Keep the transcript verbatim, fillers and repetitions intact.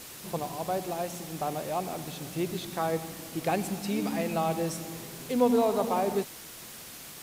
von der Arbeit leistest, in deiner ehrenamtlichen Tätigkeit, die ganzen Team einladest, immer wieder dabei bist.